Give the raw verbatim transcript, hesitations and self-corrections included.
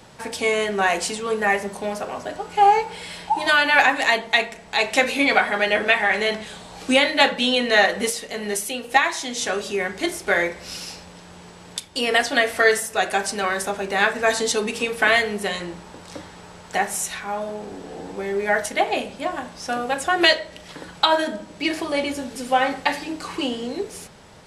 African, like she's really nice and cool and stuff. I was like, okay, you know, I never, I, I, I kept hearing about her, but I never met her. And then we ended up being in the this in the same fashion show here in Pittsburgh, and that's when I first like got to know her and stuff like that. After the fashion show, we became friends, and that's how where we are today. Yeah, so that's how I met all the beautiful ladies of Divine African Queens.